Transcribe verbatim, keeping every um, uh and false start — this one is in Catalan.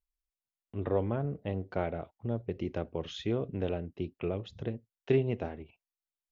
Roman encara una petita porció de l'antic claustre trinitari.